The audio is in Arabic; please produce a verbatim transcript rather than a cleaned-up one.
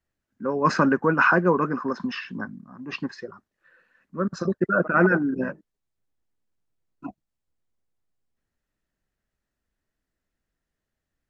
اللي هو وصل لكل حاجه والراجل خلاص مش ما ما عندوش نفس يلعب. المهم يا صديقي بقى تعالى ال-